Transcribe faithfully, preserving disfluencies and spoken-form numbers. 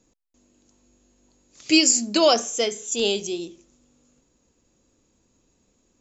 пиздос соседей